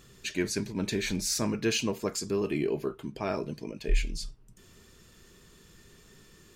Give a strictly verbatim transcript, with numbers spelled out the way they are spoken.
which gives implementations some additional flexibility over compiled implementations.